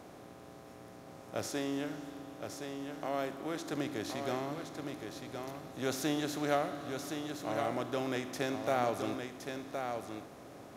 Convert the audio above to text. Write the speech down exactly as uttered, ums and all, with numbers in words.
A senior? A senior? All right, where's Tamika? Is she All gone? Right. Where's Tamika? Is she gone? You're a senior, sweetheart? You're a senior, sweetheart? All right, I'm gonna donate ten thousand. Donate ten thousand.